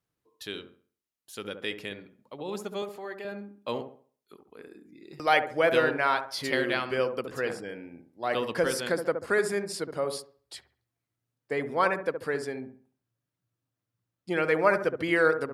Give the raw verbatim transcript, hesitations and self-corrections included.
to so that they can. What was the vote for again? Oh. Like whether build, or not to tear down build the, the prison, like because because the prison's supposed to, they wanted the prison, you know, they wanted the beer, the